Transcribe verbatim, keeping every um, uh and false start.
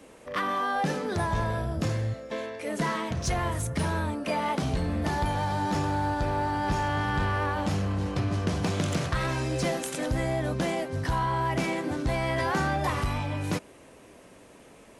Out of love, 'cause I just can't get enough. I'm just a little bit caught in the middle life.